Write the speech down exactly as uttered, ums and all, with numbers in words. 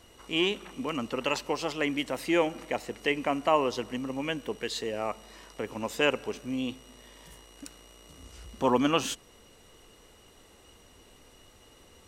Y, bueno, entre otras cosas, la invitación, que acepté encantado desde el primer momento, pese a reconocer, pues, mi, por lo menos,